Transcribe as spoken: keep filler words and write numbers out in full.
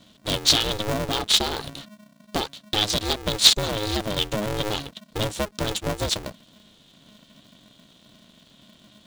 They examined the road outside, but as it had been snowing heavily during the night, no footprints were visible.